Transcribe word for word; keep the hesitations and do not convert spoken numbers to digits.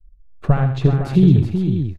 Fractured teeth.